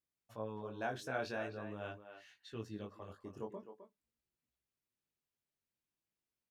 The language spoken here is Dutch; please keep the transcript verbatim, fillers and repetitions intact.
voor luisteraar zijn, dan uh, zullen we het hier ook gewoon nog een keer droppen.